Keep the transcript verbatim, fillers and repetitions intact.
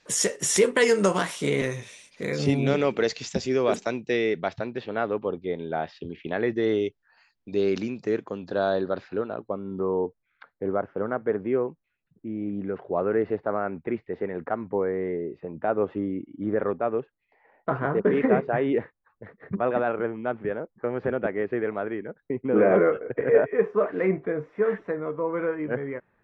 Sie- siempre hay un dopaje Sí, no, en... no, pero es que este ha sido bastante, bastante sonado porque en las semifinales de, del Inter contra el Barcelona, cuando el Barcelona perdió y los jugadores estaban tristes en el campo, eh, sentados y, y derrotados, si Ajá. te fijas, ahí, valga la redundancia, ¿no? ¿Cómo se nota que soy del Madrid, ¿no? Y no del Claro, Barça. e- eso, la intención se notó, pero de inmediato.